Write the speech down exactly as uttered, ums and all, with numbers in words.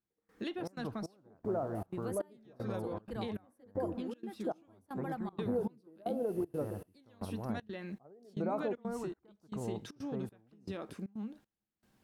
Les personnages principaux. Tout d'abord, Ella, une jeune fille de grandes oreilles. Il y a ensuite Madeleine, qui est nouvelle au lycée et qui essaie toujours de faire plaisir à tout le monde.